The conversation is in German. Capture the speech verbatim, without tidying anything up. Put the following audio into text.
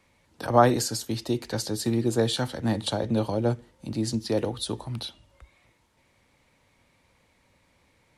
Dabei ist es wichtig, dass der Zivilgesellschaft eine entscheidende Rolle in diesem Dialog zukommt.